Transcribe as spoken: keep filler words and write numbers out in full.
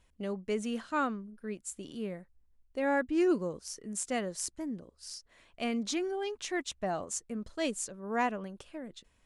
No busy hum greets the ear. There are bugles instead of spindles, and jingling church bells in place of rattling carriages.